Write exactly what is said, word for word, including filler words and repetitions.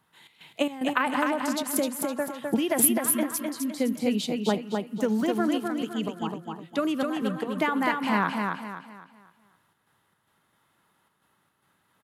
And, and I, I love to just say, Father, lead us not into temptation, like, like deliver me from the evil one. Don't even let me go down that path.